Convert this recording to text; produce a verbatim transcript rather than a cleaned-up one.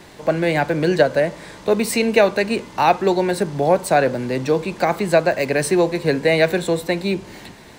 अपन में यहाँ पे मिल जाता है। तो अभी सीन क्या होता है कि आप लोगों में से बहुत सारे बंदे जो कि काफ़ी ज़्यादा एग्रेसिव होकर खेलते हैं या फिर सोचते हैं कि